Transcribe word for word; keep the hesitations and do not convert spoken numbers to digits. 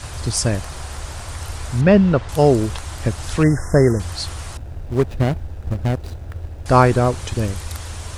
to say. Men of old had three failings, which have, perhaps, died out today.